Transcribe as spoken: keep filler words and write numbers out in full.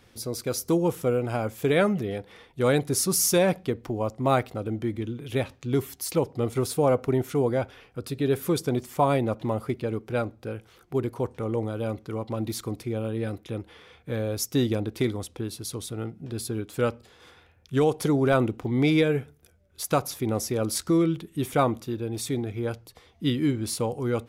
som ska stå för den här förändringen. Jag är inte så säker på att marknaden bygger rätt luftslott, men för att svara på din fråga, jag tycker det är fullständigt fine att man skickar upp räntor, både korta och långa räntor, och att man diskonterar egentligen eh, stigande tillgångspriser så som det ser ut. För att jag tror ändå på mer statsfinansiell skuld i framtiden, i synnerhet i U S A, och jag